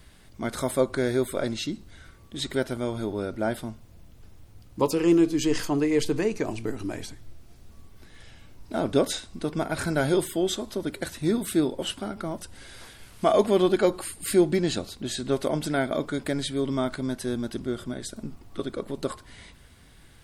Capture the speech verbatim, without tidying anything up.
Maar het gaf ook uh, heel veel energie. Dus ik werd er wel heel uh, blij van. Wat herinnert u zich van de eerste weken als burgemeester? Nou, dat. Dat mijn agenda heel vol zat. Dat ik echt heel veel afspraken had. Maar ook wel dat ik ook veel binnen zat. Dus dat de ambtenaren ook uh, kennis wilden maken met, uh, met de burgemeester. En dat ik ook wel dacht...